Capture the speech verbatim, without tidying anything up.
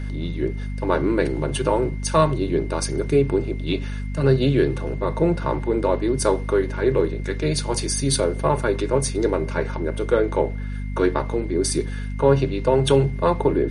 議員同埋五名民主黨參議員達成咗基本協議，但係議員同白宮談判代表就具體類型嘅基礎設施上花費幾多錢嘅問題陷入咗僵局。據白宮表示，該協議當中包括聯